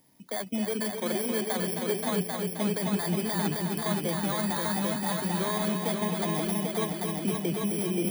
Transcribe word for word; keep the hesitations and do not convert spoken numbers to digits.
haciendo el recorrido, estableciendo contacto personal de la concesión, haciendo un acompañamiento